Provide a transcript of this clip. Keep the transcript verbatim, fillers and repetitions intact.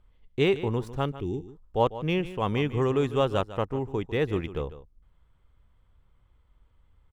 এই অনুষ্ঠানটো পত্নীৰ স্বামীৰ ঘৰলৈ যোৱা যাত্ৰাটোৰ সৈতে জড়িত।